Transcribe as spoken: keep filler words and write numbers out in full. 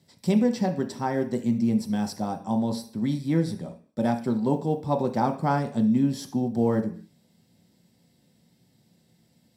Cambridge had retired the Indians mascot almost three years ago, but after local public outcry, a new school board